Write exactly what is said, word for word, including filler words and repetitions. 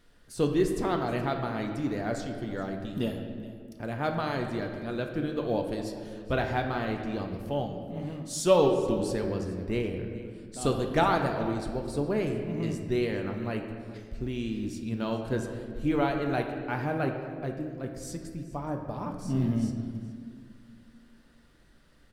So this time I didn't have my I D. They asked you for your I D. Yeah. And I had my I D. I think I left it in the office, but I had my I D on the phone. Mm-hmm. So Dulce wasn't there. So the guy that always walks away mm-hmm. is there, and I'm like, please, you know, because here I like I had like I think like sixty-five boxes. Mm-hmm.